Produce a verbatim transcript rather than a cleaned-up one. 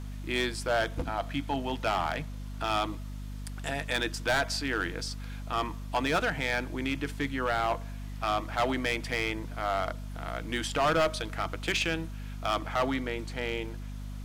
is that uh, people will die, um, and, and it's that serious. Um, on the other hand, we need to figure out um, how we maintain uh, uh, new startups and competition, um, how we maintain